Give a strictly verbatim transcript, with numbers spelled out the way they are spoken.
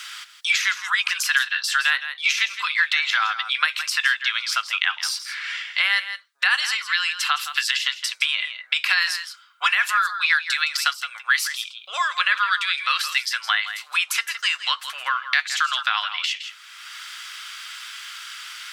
you should reconsider this, or that you shouldn't quit your day job and you might consider doing something else. And that is a really tough position to be in, because whenever we are doing something risky, or whenever we're doing most things in life, we typically look for external validation.